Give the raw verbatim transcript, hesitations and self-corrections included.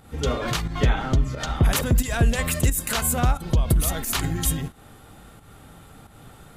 Also Dialekt ist krasser. Du sagst easy.